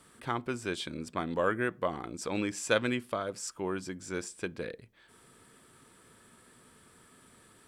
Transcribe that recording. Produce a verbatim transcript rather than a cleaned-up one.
compositions by Margaret Bonds, only seventy-five scores exist today.